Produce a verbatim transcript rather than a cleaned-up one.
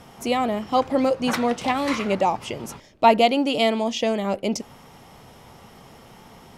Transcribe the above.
Louisiana help promote these more challenging adoptions by getting the animal shown out into